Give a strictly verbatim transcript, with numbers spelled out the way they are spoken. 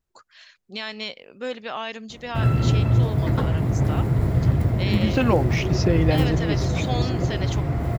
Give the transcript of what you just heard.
Yani böyle bir ayrımcı bir a- şeyimiz olmadı aramızda. Ee, Güzel olmuş. Lise evet eğlenceli evet geçmiş son mesela. sene çok